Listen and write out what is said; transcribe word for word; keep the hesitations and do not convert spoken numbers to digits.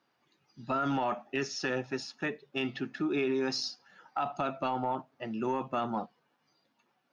Vermont itself is split into two areas: Upper Vermont and Lower Vermont.